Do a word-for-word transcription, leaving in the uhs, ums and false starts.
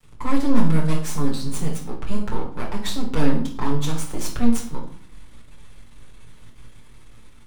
Quite a number of excellent and sensible people were actually burned on just this principle.